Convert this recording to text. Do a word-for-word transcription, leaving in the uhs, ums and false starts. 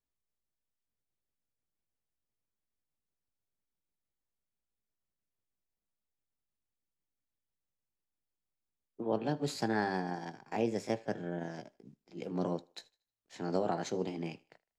والله بص، انا عايز اسافر آه، الامارات عشان ادور على شغل هناك.